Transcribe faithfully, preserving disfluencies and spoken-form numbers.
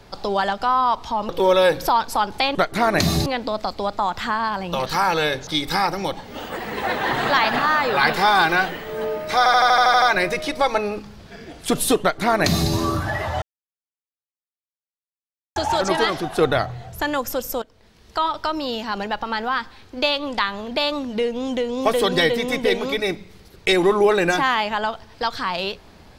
ตัวแล้วก็พร้อมตัวเลยสอนสอนเต้นท่าไหนเงินตัวต่อตัวต่อท่าอะไรอย่างเงี้ยต่อท่าเลยกี่ท่าทั้งหมดหลายท่าอยู่หลายท่านะท่าไหนที่คิดว่ามันสุดๆอะท่าไหนสุดๆใช่ไหมสุดๆอะสนุกสุดๆก็ก็มีค่ะเหมือนแบบประมาณว่าเด้งดังเด้งดึงดึงเพราะส่วนใหญ่ที่ที่เพลงเมื่อกี้นี่เอวล้วนๆเลยนะใช่ค่ะแล้วเราขาย